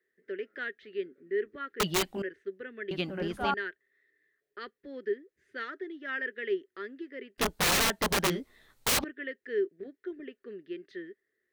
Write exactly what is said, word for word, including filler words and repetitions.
தொலைக்காட்சியின் நிர்வாக இயக்குனர் சுப்பிரமணியன் பேசினார். அப்போது சாதனையாளர்களை அங்கீகரித்து பாராட்டுவது அவர்களுக்கு ஊக்கமளிக்கும் என்று